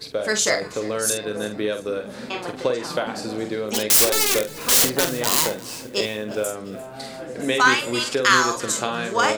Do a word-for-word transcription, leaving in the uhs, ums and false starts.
expect, for sure, like, to learn it and then be able to, to play as fast as we do and make plays. But he's on the offense, and um, maybe we still needed some time. What